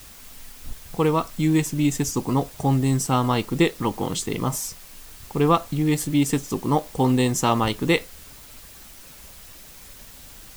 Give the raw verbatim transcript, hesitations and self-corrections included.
これは ユーエスビー 接続のコンデンサーマイクで録音しています。これは ユーエスビー 接続のコンデンサーマイクで